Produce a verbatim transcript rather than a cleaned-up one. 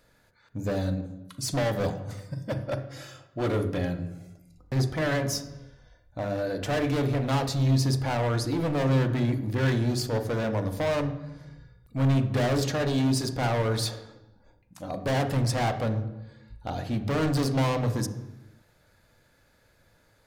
then Smallville would have been. His parents uh, try to get him not to use his powers, even though they would be very useful for them on the farm. When he does try to use his powers, uh, bad things happen. Uh, he burns his mom with his